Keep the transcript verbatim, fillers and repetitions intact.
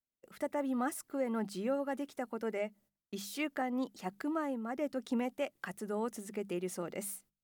再びマスクへの需要ができたことで、いっしゅうかんにひゃくまいまでと決めて活動を続けているそうです。